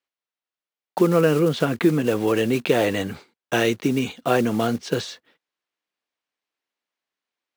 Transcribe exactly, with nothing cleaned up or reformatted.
Kun olen runsaan kymmenen vuoden ikäinen, äitini Aino Mantsas